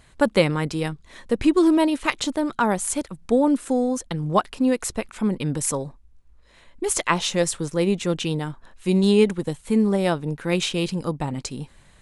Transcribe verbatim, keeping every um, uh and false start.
But there, my dear, the people who manufacture them are a set of born fools, and what can you expect from an imbecile? Mister Ashurst was Lady Georgina, veneered with a thin layer of ingratiating urbanity.